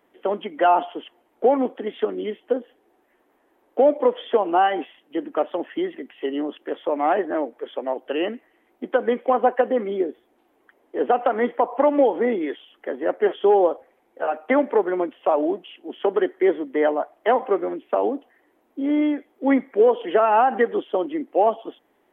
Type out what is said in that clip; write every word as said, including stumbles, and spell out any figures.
questão de gastos com nutricionistas, com profissionais de educação física, que seriam os personagens, né, o personal trainer, e também com as academias, exatamente para promover isso. Quer dizer, a pessoa ela tem um problema de saúde, o sobrepeso dela é um problema de saúde, e o imposto, já há dedução de impostos